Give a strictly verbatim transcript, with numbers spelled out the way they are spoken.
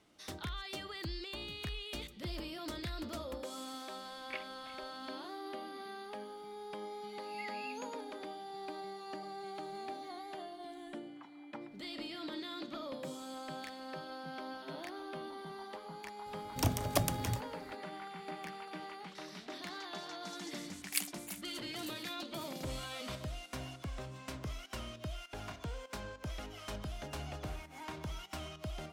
Are you with me? Baby, you're my number one. Baby, you're my number one. Baby, you're my number one.